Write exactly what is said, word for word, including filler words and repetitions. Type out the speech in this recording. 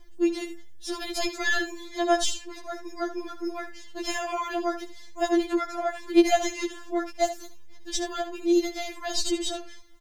We did so many times running and much. We work, we work, we work, we work. Look how hard I'm working. Well, we need to work hard. We need to have that good work ethic. There's no one we need a day of rest too, so